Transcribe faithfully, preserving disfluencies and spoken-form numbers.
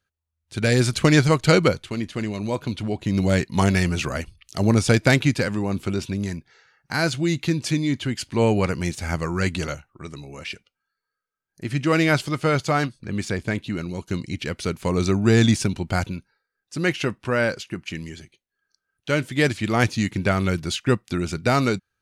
Today is the twentieth of October, twenty twenty-one. Welcome to Walking the Way. My name is Ray. I want to say thank you to everyone for listening in as we continue to explore what it means to have a regular rhythm of worship. If you're joining us for the first time, let me say thank you and welcome. Each episode follows a really simple pattern. It's a mixture of prayer, scripture, and music. Don't forget, if you'd like to, you can download the script. There is a download